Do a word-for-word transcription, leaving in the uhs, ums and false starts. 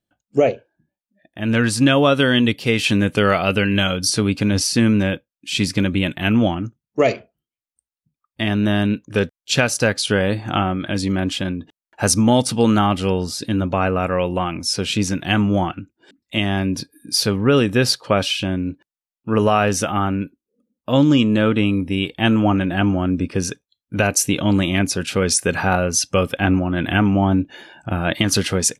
Right. And there's no other indication that there are other nodes, so we can assume that she's going to be an N one. Right. And then the chest X-ray, um, as you mentioned, has multiple nodules in the bilateral lungs, so she's an M one. And so really this question relies on only noting the N one and M one because that's the only answer choice that has both N one and M one. Uh, answer choice